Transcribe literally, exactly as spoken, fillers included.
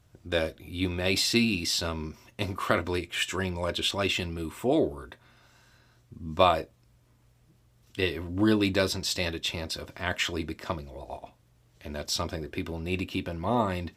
that you may see some incredibly extreme legislation move forward, but it really doesn't stand a chance of actually becoming law. And that's something that people need to keep in mind